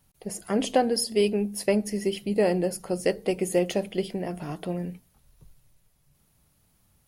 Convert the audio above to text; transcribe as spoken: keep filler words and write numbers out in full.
Des Anstandes wegen zwängt sie sich wieder in das Korsett der gesellschaftlichen Erwartungen.